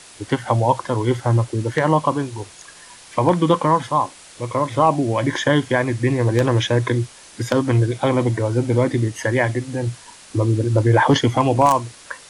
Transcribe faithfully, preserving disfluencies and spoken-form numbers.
وتفهمه اكتر ويفهمك ويبقى في علاقه بينكم. فبرضه ده قرار صعب، ده قرار صعب. واديك شايف يعني الدنيا مليانه مشاكل بسبب ان اغلب الجوازات دلوقتي بقت سريعه جدا، ما بيلاحوش يفهموا بعض.